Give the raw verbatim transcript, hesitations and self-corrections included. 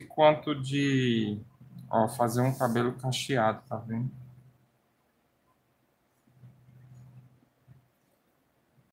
quanto de, ó, fazer um cabelo cacheado, tá vendo?